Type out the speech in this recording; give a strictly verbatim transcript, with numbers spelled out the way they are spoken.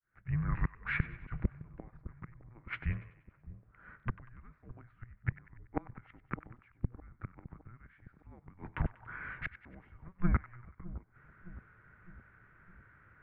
Bine rănușește mâna voastră prin cunoștință. După ele s-au mai suit pe el în bate și observat ce curente la vedere și slabe la trup și ce-au așezat lângă el în